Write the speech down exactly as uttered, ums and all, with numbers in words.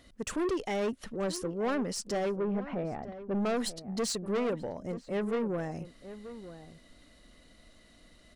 The twenty-eighth was the warmest day we have had, the most disagreeable in every way.